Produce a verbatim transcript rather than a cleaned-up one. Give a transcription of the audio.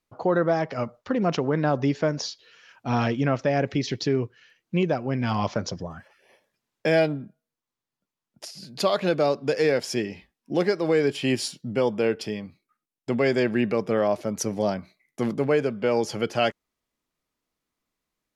quarterback, a pretty much a win now defense. Uh, you know, if they add a piece or two, you need that win now offensive line. And talking about the A F C, look at the way the Chiefs build their team, the way they rebuilt their offensive line, the, the way the Bills have attacked